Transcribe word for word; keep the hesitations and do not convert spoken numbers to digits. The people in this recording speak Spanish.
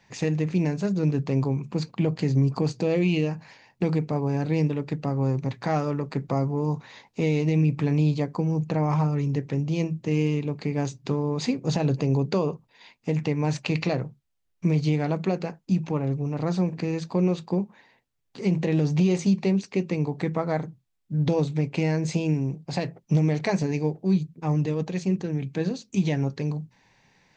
Excel de finanzas donde tengo pues lo que es mi costo de vida, lo que pago de arriendo, lo que pago de mercado, lo que pago eh, de mi planilla como trabajador independiente, lo que gasto, sí, o sea, lo tengo todo. El tema es que, claro, me llega la plata y por alguna razón que desconozco, entre los diez ítems que tengo que pagar, dos me quedan sin, o sea, no me alcanza. Digo, uy, aún debo trescientos mil pesos y ya no tengo